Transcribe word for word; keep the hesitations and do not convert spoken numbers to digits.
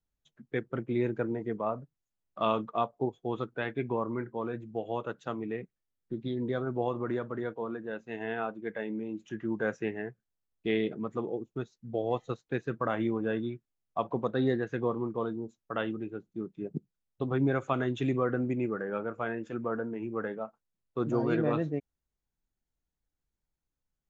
Paper clear करने के बाद अ, आपको हो सकता है कि गवर्नमेंट कॉलेज बहुत अच्छा मिले, क्योंकि इंडिया में बहुत बढ़िया बढ़िया कॉलेज ऐसे हैं आज के टाइम में, इंस्टीट्यूट ऐसे हैं कि मतलब उसमें बहुत सस्ते से पढ़ाई हो जाएगी। आपको पता ही है जैसे गवर्नमेंट कॉलेज में पढ़ाई बड़ी सस्ती होती है। तो भाई मेरा फाइनेंशियली बर्डन भी नहीं बढ़ेगा। अगर फाइनेंशियल बर्डन नहीं बढ़ेगा तो जो भाई मेरे मैंने पास।